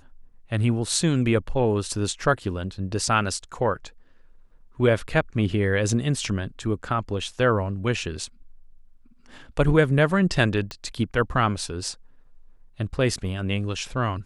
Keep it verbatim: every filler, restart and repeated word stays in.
and he will soon be opposed to this truculent and dishonest court, who have kept me here as an instrument to accomplish their own wishes, but who have never intended to keep their promises and place me on the English throne.